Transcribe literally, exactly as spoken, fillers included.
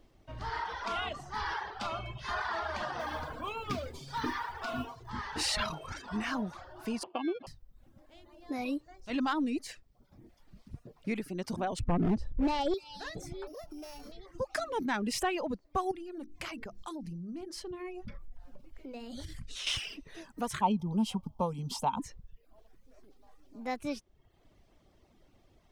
Zo, nou, vind je het spannend? Nee. Helemaal niet? Jullie vinden het toch wel spannend? Nee. Wat? Nee. Hoe kan dat nou? Dan sta je op het podium, dan kijken al die mensen naar je. Nee. Wat ga je doen als je op het podium staat? Dat is